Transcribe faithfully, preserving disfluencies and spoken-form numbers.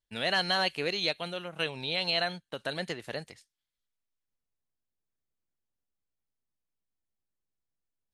No era nada que ver y ya cuando los reunían eran totalmente diferentes.